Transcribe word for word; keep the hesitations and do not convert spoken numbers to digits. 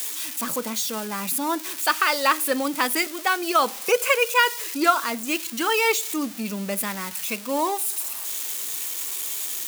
و خودش را لرزاند و هر لحظه منتظر بودم یا بترکد یا از یک جایش دود بیرون بزند که گفت